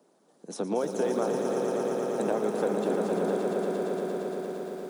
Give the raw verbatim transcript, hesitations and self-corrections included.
Dat is een mooi thema en daar wil ik verder met jullie over.